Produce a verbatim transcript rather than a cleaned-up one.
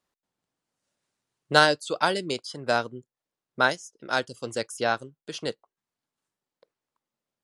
Nahezu alle Mädchen werden, meist im Alter von sechs Jahren, beschnitten.